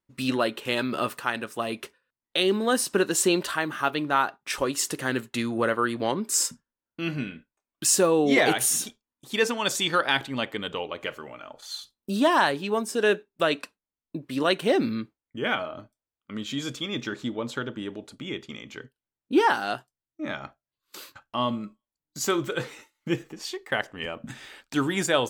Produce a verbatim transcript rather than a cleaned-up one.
be like him, of kind of like aimless, but at the same time having that choice to kind of do whatever he wants. Mm-hmm. So yeah, it's... he, he doesn't want to see her acting like an adult like everyone else. Yeah, he wants her to like be like him. Yeah. I mean, she's a teenager. He wants her to be able to be a teenager. Yeah. Yeah. Um. So the, this shit cracked me up. Deriz El